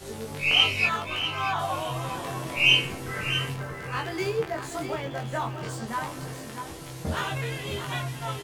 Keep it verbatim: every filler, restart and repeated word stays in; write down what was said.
I believe that somewhere in the darkness tonight